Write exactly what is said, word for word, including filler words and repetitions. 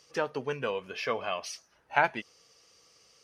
out the window of the show house, happy.